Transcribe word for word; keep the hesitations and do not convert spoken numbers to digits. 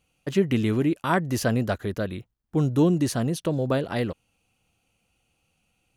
ताची डिलिव्हरी आठ दिसांनी दाखयताली, पूण दोन दिसांनीच तो मोबायल आयलो.